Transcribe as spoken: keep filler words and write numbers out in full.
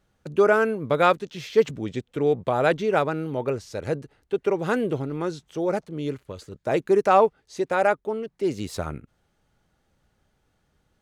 اتھ دوران بغاوتٕچہِ شیٚچھِ بوٗزِتھ تروو بالاجی راون مو٘غل سرحد تہٕ ترٛوہن دۄہن منٛز ژور ہتھ میل فٲصلہٕ طے کٔرتھ آو ستارہ کُن تیزی سان۔